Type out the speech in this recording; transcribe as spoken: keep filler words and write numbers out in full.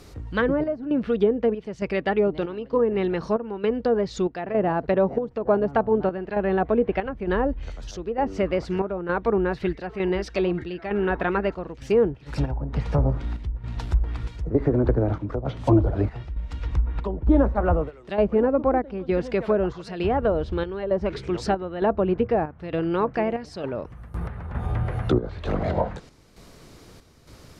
Manuel es un influyente vicesecretario autonómico en el mejor momento de su carrera, pero justo cuando está a punto de entrar en la política nacional, su vida se desmorona por unas filtraciones que le implican una trama de corrupción. Que me lo cuentes todo. ¿Te dije que no te quedaras con pruebas o no te lo dije? ¿Con quién has hablado de lo... Traicionado por aquellos que fueron sus aliados, Manuel es expulsado de la política, pero no caerá solo. Tú hubieras hecho lo mismo.